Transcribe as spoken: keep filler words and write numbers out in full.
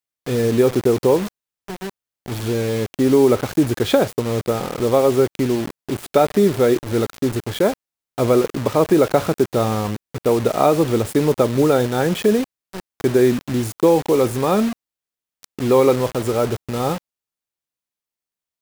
להיות יותר טוב, וכאילו לקחתי את זה קשה, זאת אומרת, הדבר הזה כאילו הפתעתי ולקחתי את זה קשה, אבל בחרתי לקחת את, ה, את ההודעה הזאת ולשים אותה מול העיניים שלי, כדי לזכור כל הזמן, לא לנוח על זרי הדפנה,